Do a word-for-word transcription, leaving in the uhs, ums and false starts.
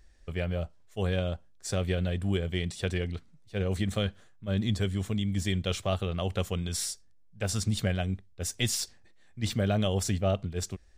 Wir haben ja vorher Xavier Naidoo erwähnt. Ich hatte ja ich hatte auf jeden Fall mal ein Interview von ihm gesehen und da sprach er dann auch davon, ist, dass es nicht mehr lang, das S nicht mehr lange auf sich warten lässt.